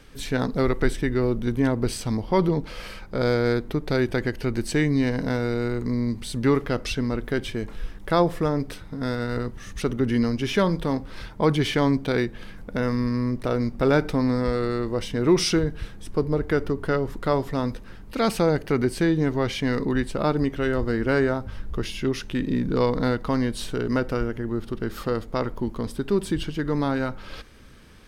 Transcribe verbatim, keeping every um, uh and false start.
Europejskiego Dnia Bez Samochodu. Tutaj, tak jak tradycyjnie, zbiórka przy markecie Kaufland przed godziną dziesiątą. O dziesiątej ten peleton właśnie ruszy spod marketu Kaufland. Trasa jak tradycyjnie właśnie ulica Armii Krajowej, Reja, Kościuszki i do koniec meta, tak jakby tutaj w, w Parku Konstytucji trzeciego maja.